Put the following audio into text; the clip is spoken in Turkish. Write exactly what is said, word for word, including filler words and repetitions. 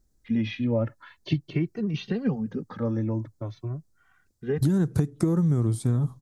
Flash'i var. Ki Caitlyn işlemiyor muydu Kral Eli olduktan sonra? Red Yani pek görmüyoruz ya.